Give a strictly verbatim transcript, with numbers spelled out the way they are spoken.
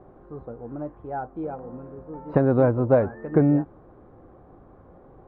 治水，我们的田啊地啊，我们都是现在都还是在跟